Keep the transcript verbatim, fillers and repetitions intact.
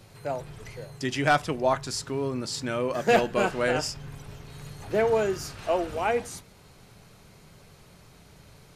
felt for sure. Did you have to walk to school in the snow uphill both ways? There was a wide